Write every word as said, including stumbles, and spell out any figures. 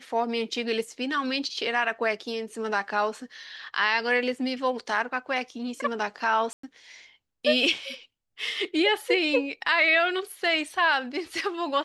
uniforme antigo, eles finalmente tiraram a cuequinha de cima da calça. Aí agora eles me voltaram com a cuequinha em cima da calça. E, e assim, aí eu não sei, sabe, se eu vou